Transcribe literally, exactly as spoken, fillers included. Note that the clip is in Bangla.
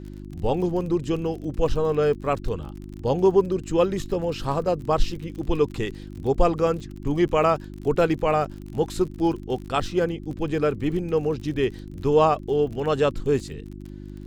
বঙ্গবন্ধুর জন্য উপাসনালয়ে প্রার্থনা। বঙ্গবন্ধুর চুয়াল্লিশতম শাহাদাৎ বার্ষিকী উপলক্ষে গোপালগঞ্জ, টুঙ্গিপাড়া, কোটালীপাড়া, মুকসুদপুর ও কাশিয়ানী উপজেলার বিভিন্ন মসজিদে দোয়া ও মোনাজাত হয়েছে।